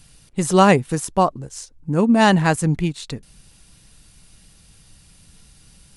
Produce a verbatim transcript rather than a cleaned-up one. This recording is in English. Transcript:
His life is spotless. No man has impeached it.